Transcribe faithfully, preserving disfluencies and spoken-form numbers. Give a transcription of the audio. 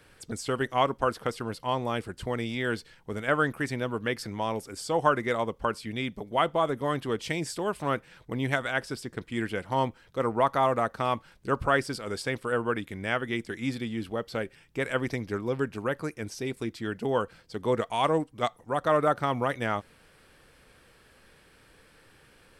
It's been serving auto parts customers online for twenty years. With an ever-increasing number of makes and models, it's so hard to get all the parts you need, but why bother going to a chain storefront when you have access to computers at home? Go to rock auto dot com. Their prices are the same for everybody. You can navigate their easy-to-use website, get everything delivered directly and safely to your door. So go to auto rock auto dot com right now.